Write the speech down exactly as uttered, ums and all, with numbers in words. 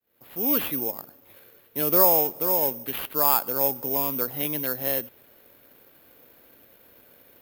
foolish you are. You know, they're all they're all distraught. They're all glum. They're hanging their heads.